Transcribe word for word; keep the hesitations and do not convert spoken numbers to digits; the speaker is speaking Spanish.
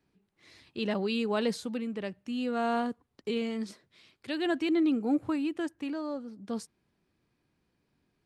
Y la Wii igual es súper interactiva. Es- Creo que no tiene ningún jueguito estilo dos.